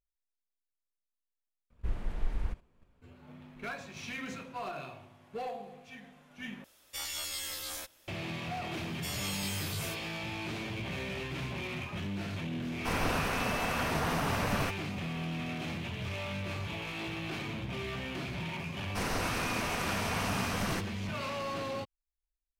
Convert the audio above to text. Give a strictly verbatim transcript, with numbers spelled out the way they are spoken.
Okay, so she was a fire. One, two, three.